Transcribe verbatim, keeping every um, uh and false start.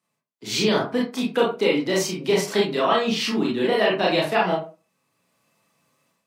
J'ai un petit cocktail d'acide gastrique de raichou et de lait d'alpaga ferment.